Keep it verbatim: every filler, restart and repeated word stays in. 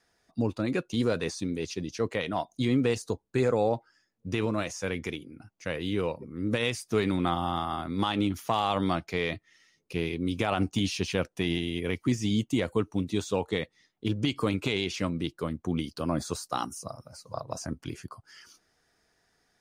molto negativa, e adesso invece dice ok, no, io investo, però devono essere green, cioè io investo in una mining farm che, che mi garantisce certi requisiti, a quel punto io so che il Bitcoin che esce è un Bitcoin pulito, no? In sostanza, adesso la, la semplifico.